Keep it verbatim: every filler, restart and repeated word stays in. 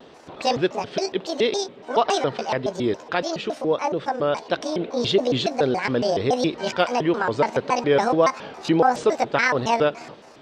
الابتدائي وايضا في الاعداديات قاعدين نشوفوا انه فما تقييم ايجابي جدا للعمليه هذه. اليوم وزاره التربيه هو في منصه التعاون هذا